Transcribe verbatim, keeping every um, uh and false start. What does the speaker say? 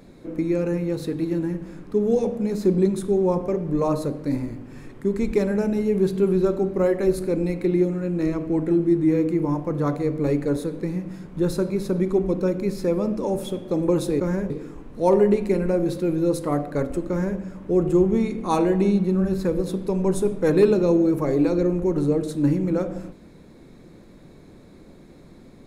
PR हैं या citizen हैं तो वो अपने सिबलिंग्स को वहाँ पर बुला सकते हैं, क्योंकि कनाडा ने ये विजिटर वीज़ा को प्रायोरिटाइज़ करने के लिए उन्होंने नया पोर्टल भी दिया है कि वहाँ पर जाके अप्लाई कर सकते हैं। जैसा कि सभी को पता है कि सेवन्थ ऑफ सितंबर से है already Canada visitor visa start कर चुका है, और जो भी ऑलरेडी जिन्होंने सेवन सितंबर से पहले लगा हुए फाइल, अगर उनको रिजल्ट्स नहीं मिला